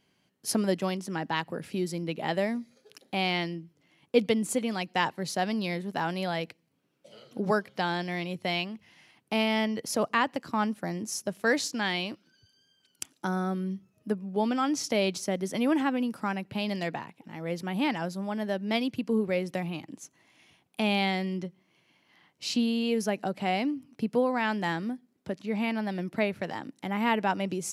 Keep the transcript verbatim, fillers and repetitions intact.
some of the joints in my back were fusing together. And it'd been sitting like that for seven years without any, like, work done or anything. And so at the conference, the first night, um, the woman on stage said, does anyone have any chronic pain in their back? And I raised my hand. I was one of the many people who raised their hands. And she was like, okay, people around them, put your hand on them and pray for them. And I had about maybe